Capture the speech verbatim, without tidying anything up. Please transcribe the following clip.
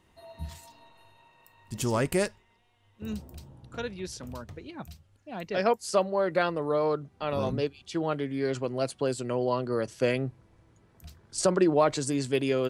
Did you like it? Mm, could have used some work, but yeah. Yeah, I did. I hope somewhere down the road, I don't um, know, maybe two hundred years when Let's Plays are no longer a thing, somebody watches these videos